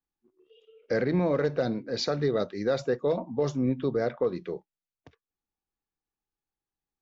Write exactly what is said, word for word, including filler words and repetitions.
Erritmo horretan esaldi bat idazteko bost minutu beharko ditu.